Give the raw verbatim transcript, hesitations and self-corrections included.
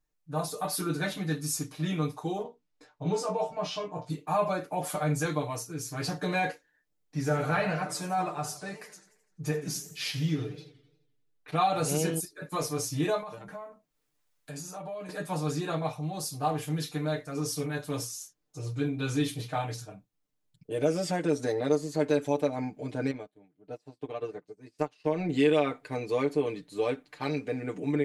Da hast du absolut recht mit der Disziplin und Co. Man muss aber auch mal schauen, ob die Arbeit auch für einen selber was ist. Weil ich habe gemerkt, dieser rein rationale Aspekt, der ist schwierig. Klar, das ist jetzt Mhm. nicht etwas, was jeder machen Ja. kann. Es ist aber auch nicht etwas, was jeder machen muss. Und da habe ich für mich gemerkt, das ist so ein etwas, das bin, da sehe ich mich gar nicht dran. Ja, das ist halt das Ding, ne? Das ist halt der Vorteil am Unternehmertum. Das, was du gerade sagst. Ich sag schon, jeder kann, sollte und sollte, kann, wenn du unbedingt